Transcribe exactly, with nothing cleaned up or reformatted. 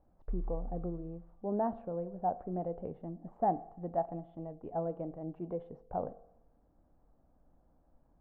people, I believe, will naturally, without premeditation, assent to the definition of the elegant and judicious poet.